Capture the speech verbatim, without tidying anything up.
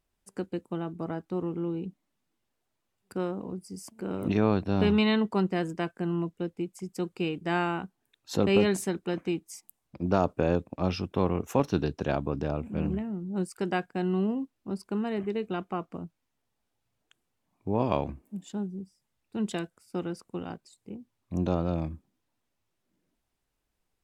că pe colaboratorul lui, că o zis că Eu, da. pe mine nu contează dacă nu mă plătiți, it's ok, dar să-l pe plăt... el să-l plătiți. Da, pe ajutorul, foarte de treabă de altfel. Da, o zis că dacă nu, o zis că merge direct la papă. Wow. Așa a zis. Atunci s-a răsculat, știi? Da, da.